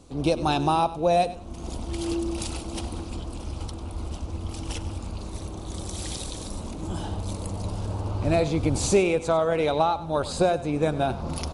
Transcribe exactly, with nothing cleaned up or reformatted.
And get my mop wet. And as you can see, it's already a lot more sudsy than the